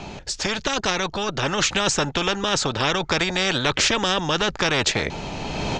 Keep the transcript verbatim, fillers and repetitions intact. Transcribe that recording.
સ્થિરતા કારકો ધનુષના સંતુલનમાં સુધારો કરીને લક્ષ્યમાં મદદ કરે છે.